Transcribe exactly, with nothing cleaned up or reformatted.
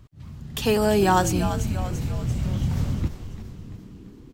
Kayla Yazzie.